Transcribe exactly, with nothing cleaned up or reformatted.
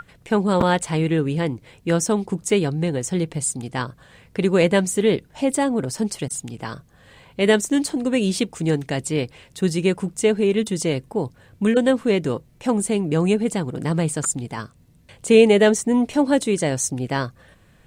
평화와 자유를 위한 여성국제연맹을 설립했습니다. 그리고 애담스를 회장으로 선출했습니다. 애담스는 천구백이십구 년까지 조직의 국제회의를 주재했고 물러난 후에도 평생 명예회장으로 남아있었습니다. 제인 애담스는 평화주의자였습니다.